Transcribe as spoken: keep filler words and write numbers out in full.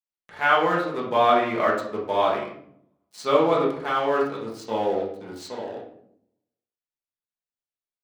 Powers of the body are to the body, so are the powers of the soul to the soul.